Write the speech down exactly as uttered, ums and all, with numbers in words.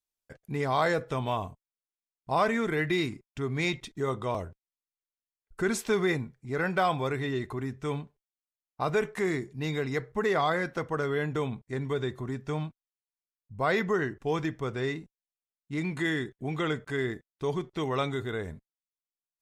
நீ ஆயத்தமா? Are you ready to meet your God? கிறிஸ்துவின் இரண்டாம் வருகையை குறித்தும் அதற்கு நீங்கள் எப்படி ஆயத்தப்பட வேண்டும் என்பதை குறித்தும் பைபிள் போதிப்பதை இங்கு உங்களுக்கு தொகுத்து வழங்குகிறேன்.